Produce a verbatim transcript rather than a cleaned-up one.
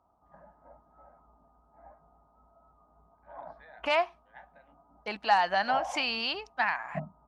¿Qué? El plátano, sí. Ah,